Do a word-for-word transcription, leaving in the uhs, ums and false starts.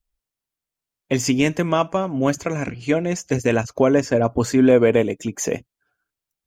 El siguiente mapa muestra las regiones desde las cuales será posible ver el eclipse.